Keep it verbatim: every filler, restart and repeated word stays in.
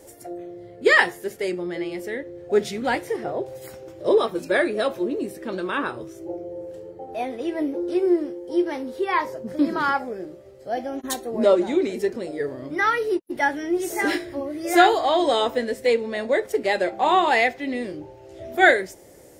Yes, the stableman answered. Would you like to help? Olaf is very helpful. He needs to come to my house. And even even even he has to clean my room, so I don't have to worry No, about you it. need to clean your room. No, he doesn't. He's helpful. He so Olaf and the stableman worked together all afternoon. First,